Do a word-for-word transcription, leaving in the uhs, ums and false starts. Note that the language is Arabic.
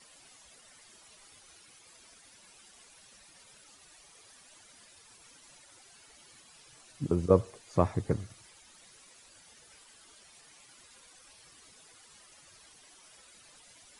بالظبط، صح كده.